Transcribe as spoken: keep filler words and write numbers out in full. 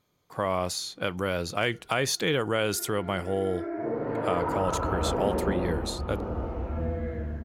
cross at Res. I, I stayed at Res throughout my whole uh, college career, so all three years. That